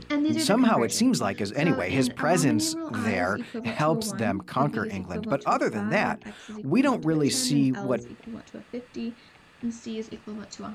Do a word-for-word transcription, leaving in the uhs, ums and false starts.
And these are Somehow it seems like, as anyway, his presence there helps them conquer England. But other than that, we don't really see what... C is equivalent to